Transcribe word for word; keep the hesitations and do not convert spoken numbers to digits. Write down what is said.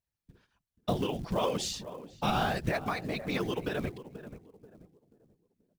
a little gross. Uh, that might make me a little bit of a